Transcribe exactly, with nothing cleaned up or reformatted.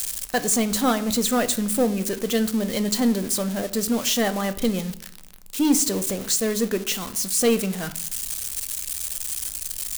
At the same time, it is right to inform you that the gentleman in attendance on her does not share my opinion. He still thinks there is a good chance of saving her.